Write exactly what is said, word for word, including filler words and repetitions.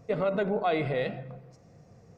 यहाँ तक वो आई है